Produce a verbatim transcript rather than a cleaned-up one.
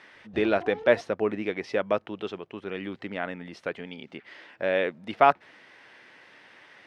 della tempesta politica che si è abbattuta soprattutto negli ultimi anni negli Stati Uniti. Eh, di fatto